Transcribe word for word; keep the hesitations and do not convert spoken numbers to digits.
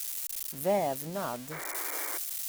vävnad,